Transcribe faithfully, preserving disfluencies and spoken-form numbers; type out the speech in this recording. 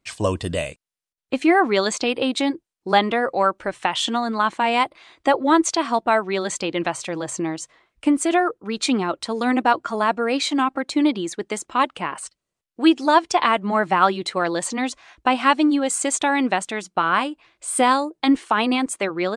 flow today. If you're a real estate agent, lender, or professional in Lafayette that wants to help our real estate investor listeners, consider reaching out to learn about collaboration opportunities with this podcast. We'd love to add more value to our listeners by having you assist our investors buy, sell, and finance their real